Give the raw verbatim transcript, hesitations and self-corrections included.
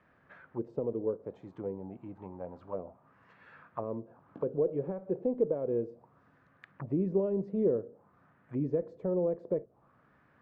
with some of the work that she's doing in the evening then as well. Um, but what you have to think about is these lines here, these external expectations,